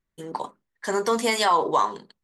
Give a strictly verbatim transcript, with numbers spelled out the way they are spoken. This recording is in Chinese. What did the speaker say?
英国，可能冬天要往